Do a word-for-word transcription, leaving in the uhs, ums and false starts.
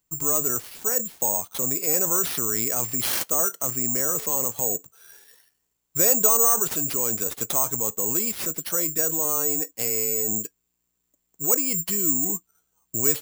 brother Fred Fox on the anniversary of the start of the Marathon of Hope. Then Don Robertson joins us to talk about the Leafs at the trade deadline and what do you do with